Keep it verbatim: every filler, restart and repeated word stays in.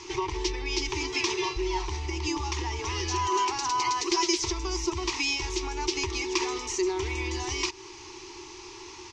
We got this trouble, so my face, man, I have to give thanks in a real life.